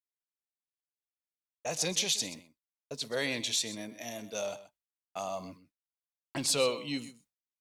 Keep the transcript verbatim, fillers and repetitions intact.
That's interesting. That's very interesting, and and uh, um, and so you've